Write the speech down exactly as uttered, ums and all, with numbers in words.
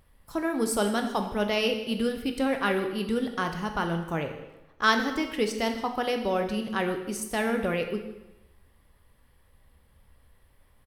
খনৰ মুছলমান সম্প্ৰদায়ে ঈদ উল ফিতৰ আৰু ঈদ উল আধা পালন কৰে, আনহাতে খ্ৰীষ্টানসকলে বৰদিন আৰু ইষ্টাৰৰ দৰে উৎ